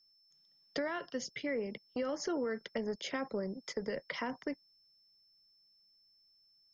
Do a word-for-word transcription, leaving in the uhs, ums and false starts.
Throughout this period, he also worked as a chaplain to the Catholic